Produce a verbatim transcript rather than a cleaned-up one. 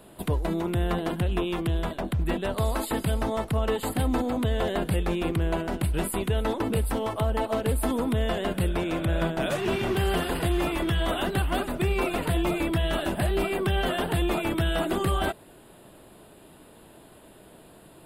با اونه حلیمه دل عاشقم و کارش تمومه حلیمه رسیدنم به تو آره آرزومه حلیمه حلیمه حلیمه انا حبی حلیمه حلیمه حلیمه نور